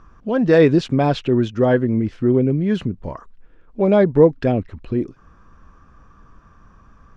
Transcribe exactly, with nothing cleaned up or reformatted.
One day, this master was driving me through an amusement park when I broke down completely.